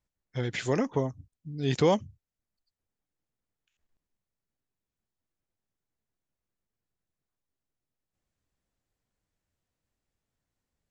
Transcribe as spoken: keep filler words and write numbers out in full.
Euh, Et puis voilà, quoi. Et toi?